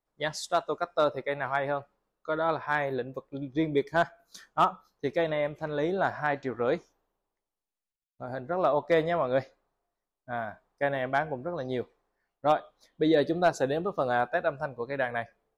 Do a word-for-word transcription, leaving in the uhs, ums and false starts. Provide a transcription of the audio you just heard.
nhá. Stratocaster thì cây nào hay hơn? Có đó là hai lĩnh vực riêng biệt ha. Đó, thì cây này em thanh lý là hai triệu rưỡi. Ngoại hình rất là ok nhé mọi người. À, cây này em bán cũng rất là nhiều. Rồi, bây giờ chúng ta sẽ đến với phần uh, test âm thanh của cây đàn này.